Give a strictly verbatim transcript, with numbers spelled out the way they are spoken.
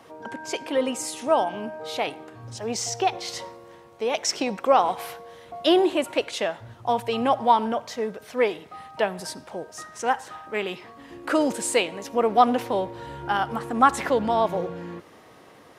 a particularly strong shape. So he's sketched the x-cubed graph in his picture of the not one, not two, but three domes of Saint Paul's. So that's really cool to see, and it's what a wonderful uh, mathematical marvel.